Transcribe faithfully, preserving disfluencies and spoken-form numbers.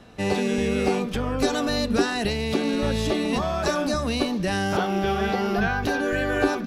Gonna make right in. I'm going down to the river of